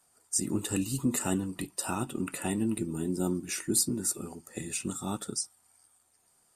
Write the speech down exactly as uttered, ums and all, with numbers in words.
Sie unterliegen keinem Diktat und keinen gemeinsamen Beschlüssen des Europäischen Rates.